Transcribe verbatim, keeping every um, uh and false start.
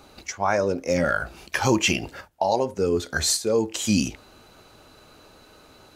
trial and error, coaching, all of those are so key.